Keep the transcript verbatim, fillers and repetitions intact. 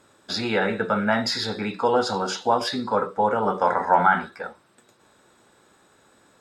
Masia i dependències agrícoles a les quals s'incorpora la torre romànica.